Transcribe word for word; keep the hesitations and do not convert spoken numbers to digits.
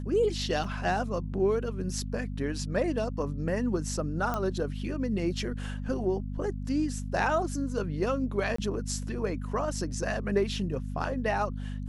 We shall have a board of inspectors made up of men with some knowledge of human nature who will put these thousands of young graduates through a cross-examination to find out